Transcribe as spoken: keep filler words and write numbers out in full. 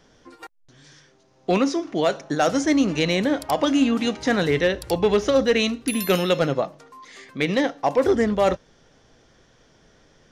උණුසුම් පුවත් ලදසනින් ගෙනෙන අපගේ YouTube චැනලයට ඔබව සෝදරයෙන් පිළිගනු ලබනවා. මෙන්න අපට දෙන බාර